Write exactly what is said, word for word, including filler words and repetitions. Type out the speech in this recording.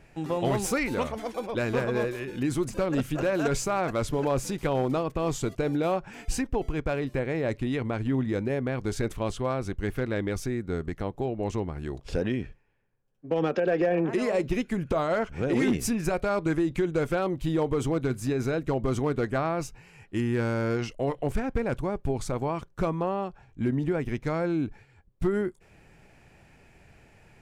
On le sait, là. la, la, la, les auditeurs, les fidèles le savent. À ce moment-ci, quand on entend ce thème-là, c'est pour préparer le terrain et accueillir Mario Lyonnais, maire de Sainte-Françoise et préfet de la M R C de Bécancour. Bonjour, Mario. Salut. Bon matin, la gang. Et agriculteurs ouais, et oui. utilisateurs de véhicules de ferme qui ont besoin de diesel, qui ont besoin de gaz. Et euh, on, on fait appel à toi pour savoir comment le milieu agricole peut